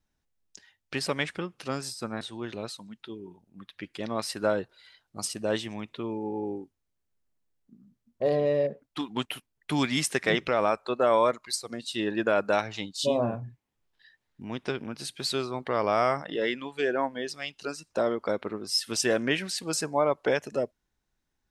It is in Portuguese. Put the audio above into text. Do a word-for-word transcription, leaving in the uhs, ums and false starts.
Principalmente pelo trânsito, né? As ruas lá são muito, muito pequenas, uma cidade, uma cidade muito, É, tu- muito turista que ir pra lá toda hora, principalmente ali da, da Argentina. ó, Muita, muitas pessoas vão pra lá e aí no verão mesmo é intransitável, cara, para você. Se você, mesmo se você mora perto da